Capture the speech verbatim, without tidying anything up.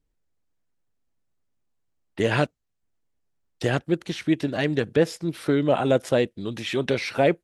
Der hat, der hat mitgespielt in einem der besten Filme aller Zeiten und ich unterschreibe